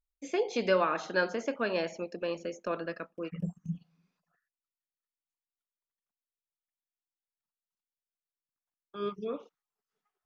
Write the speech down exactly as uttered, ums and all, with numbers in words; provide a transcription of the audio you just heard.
sentido, eu acho, né? Não sei se você conhece muito bem essa história da capoeira. Uhum.